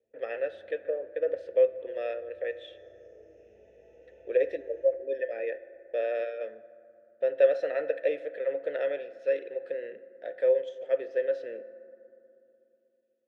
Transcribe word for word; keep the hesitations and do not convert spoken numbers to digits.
مع ناس كده وكده، بس برضه ما ما نفعتش، ولقيت الموضوع ممل معايا. ف فانت مثلا عندك اي فكرة ممكن اعمل ازاي، ممكن اكون صحابي ازاي مثلا؟